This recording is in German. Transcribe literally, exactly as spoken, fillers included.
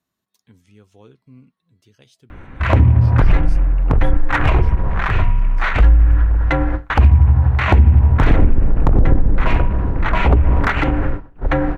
Wir wollten die Rechte behinderter Menschen schützen.